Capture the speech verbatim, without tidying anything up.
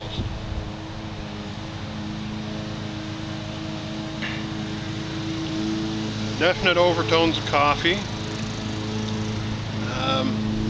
Definite overtones of coffee. Um,